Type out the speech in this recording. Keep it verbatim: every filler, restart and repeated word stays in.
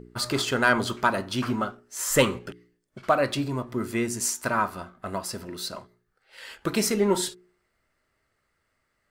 nós questionarmos o paradigma sempre. O paradigma, por vezes, trava a nossa evolução. Porque se ele nos